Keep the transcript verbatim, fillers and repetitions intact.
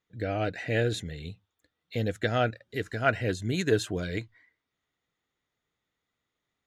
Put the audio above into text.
God has me. And if God, if God has me this way,